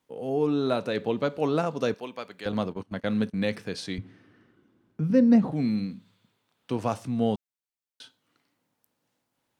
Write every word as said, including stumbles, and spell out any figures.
όλα τα υπόλοιπα, πολλά από τα υπόλοιπα επαγγέλματα που έχουν να κάνουν με την έκθεση, δεν έχουν το βαθμό